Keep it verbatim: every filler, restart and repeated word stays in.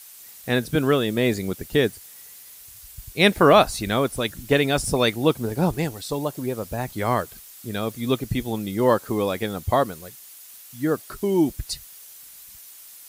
And it's been really amazing with the kids. And for us, you know, it's like getting us to like look and be like, oh man, we're so lucky we have a backyard. You know, if you look at people in New York who are like in an apartment, like you're cooped.